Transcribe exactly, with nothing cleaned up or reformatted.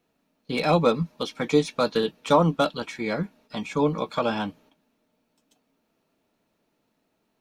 The album was produced by the John Butler Trio and Shawn O'Callaghan.